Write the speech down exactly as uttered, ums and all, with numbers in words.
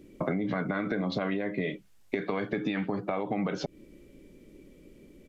aprendí bastante, no sabía que, que todo este tiempo he estado conversando